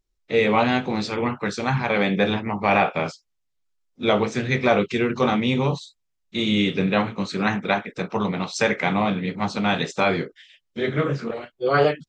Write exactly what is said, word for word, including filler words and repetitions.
eh, van a comenzar algunas personas a revenderlas más baratas. La cuestión es que, claro, quiero ir con amigos y tendríamos que conseguir unas entradas que estén por lo menos cerca, ¿no? En la misma zona del estadio. Pero yo creo que seguramente vaya.